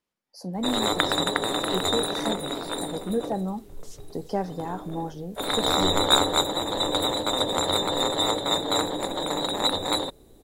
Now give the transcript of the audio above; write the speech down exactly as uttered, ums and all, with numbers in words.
Son alimentation était très riche, avec notamment de caviar mangé quotidiennement.